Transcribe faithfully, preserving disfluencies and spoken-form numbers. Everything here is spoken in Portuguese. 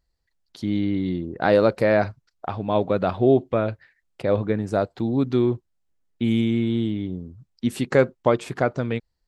que aí ela quer arrumar o guarda-roupa, quer organizar tudo e, e fica, pode ficar também